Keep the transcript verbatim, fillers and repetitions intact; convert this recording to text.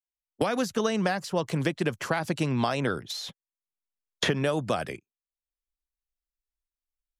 Why was Ghislaine Maxwell convicted of trafficking minors? To nobody.